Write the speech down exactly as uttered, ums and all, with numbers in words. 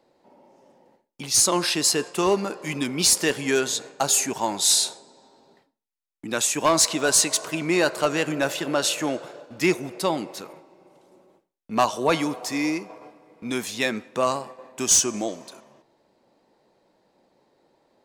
Il sent chez cet homme une mystérieuse assurance. Une assurance qui va s'exprimer à travers une affirmation déroutante. Ma royauté ne vient pas de ce monde.